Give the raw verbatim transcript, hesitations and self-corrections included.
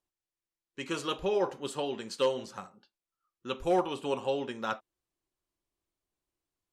Because Laporte was holding Stone's hand. Laporte was the one holding that